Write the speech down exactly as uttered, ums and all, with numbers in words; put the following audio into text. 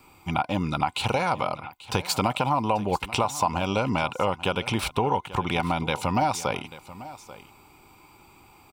ämnena kräver. Texterna kan handla om vårt klassamhälle med ökade klyftor och problemen det för med sig.